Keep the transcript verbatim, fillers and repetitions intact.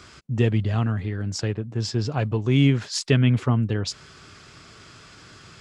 Debbie Downer here and say that this is, I believe, stemming from their